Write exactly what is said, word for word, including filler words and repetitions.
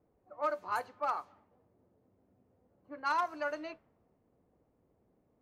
और भाजपा चुनाव लड़ने